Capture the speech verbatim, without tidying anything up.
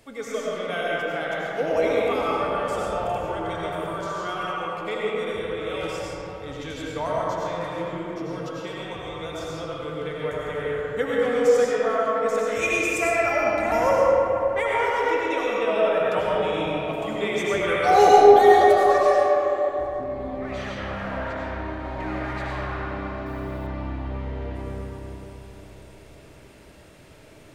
We get something good out of these patches. Oh, eighty-five burgers off the rip in the first round. Okay, and everybody else is just garbage man. George Kittle, I mean, that's another good pick right there. Here we go in the second round. It's an eighty-seven Odell. Man, why am I giving you Odell that I don't need a few days later? Oh, man.